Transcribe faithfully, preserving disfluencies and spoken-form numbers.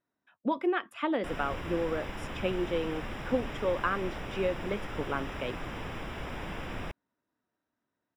What can that tell us about Europe's changing cultural and geopolitical landscape?